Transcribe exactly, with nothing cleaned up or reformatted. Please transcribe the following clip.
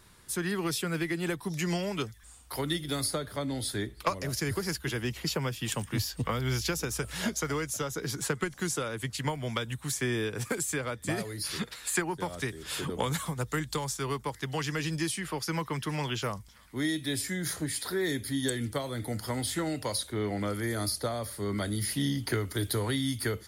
Ce livre, si on avait gagné la Coupe du Monde. Chronique d'un sacre annoncé. Oh, voilà. Et vous savez quoi, c'est ce que j'avais écrit sur ma fiche en plus. Tiens, ça, ça, ça doit être ça. ça. Ça peut être que ça. Effectivement, bon bah du coup c'est c'est raté. Bah oui, c'est, c'est reporté. C'est raté, c'est on n'a pas eu le temps, c'est reporté. Bon, j'imagine déçu forcément comme tout le monde, Richard. Oui, déçu, frustré, et puis il y a une part d'incompréhension parce que on avait un staff magnifique, pléthorique,